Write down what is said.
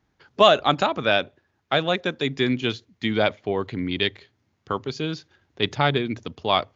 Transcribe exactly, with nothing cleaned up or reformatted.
But on top of that, I like that they didn't just do that for comedic purposes. They tied it into the plot